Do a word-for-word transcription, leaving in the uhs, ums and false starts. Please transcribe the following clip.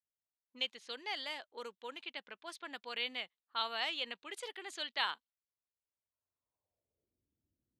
நேத்து சொன்னேன்ல ஒரு பொண்ணுகிட்ட ப்ரப்போஸ் பண்ண போறேன்னு. அவ என்ன பிடிச்சிருக்குன்னு சொல்லிட்டா.